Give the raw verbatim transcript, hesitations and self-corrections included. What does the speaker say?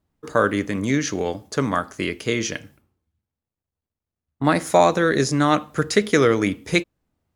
party than usual to mark the occasion. My father is not particularly picky